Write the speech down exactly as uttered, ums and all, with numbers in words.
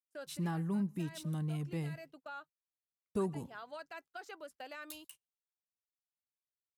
Chinalum Beach Nonebe, Togo. ह्या वोतात कशे बसतले आमी?